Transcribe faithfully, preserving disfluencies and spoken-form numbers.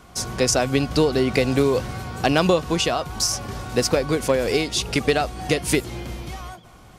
Because I've been told that you can do a number of push-ups. That's quite good for your age. Keep it up, get fit.